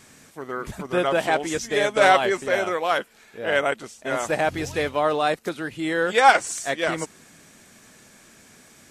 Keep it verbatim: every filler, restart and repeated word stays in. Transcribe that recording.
for their for their the, the happiest day yeah, of their life. The happiest day yeah. of their life. Yeah. And I just, and yeah. it's the happiest day of our life because we're here. Yes. At yes. Kima-